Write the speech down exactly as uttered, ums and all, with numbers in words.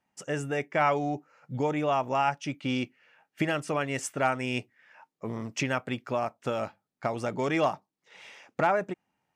es dé ká ú, Gorila, vláčiky, financovanie strany, či napríklad kauza Gorila. Práve pri